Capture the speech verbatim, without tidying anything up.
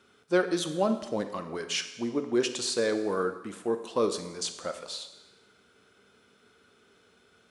There is one point on which we would wish to say a word before closing this preface.